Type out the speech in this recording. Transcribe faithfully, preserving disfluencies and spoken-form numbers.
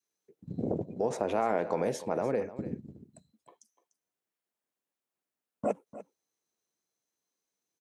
¿Vos allá comés matambre?